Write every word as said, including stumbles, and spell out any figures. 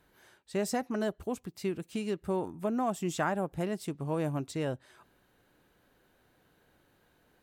Så jeg satte mig ned prospektivt og kiggede på, hvornår synes jeg, der var palliativt behov, jeg håndterede.